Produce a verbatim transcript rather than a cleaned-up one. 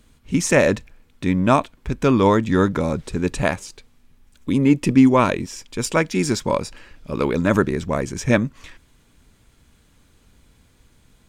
He said, do not put the Lord your God to the test. We need to be wise, just like Jesus was, although we'll never be as wise as him.